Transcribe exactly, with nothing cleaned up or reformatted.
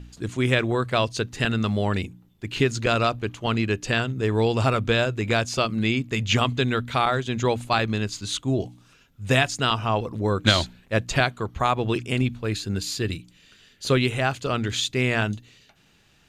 If we had workouts at ten in the morning, the kids got up at twenty to ten. They rolled out of bed. They got something to eat. They jumped in their cars and drove five minutes to school. That's not how it works no. at Tech or probably any place in the city. So you have to understand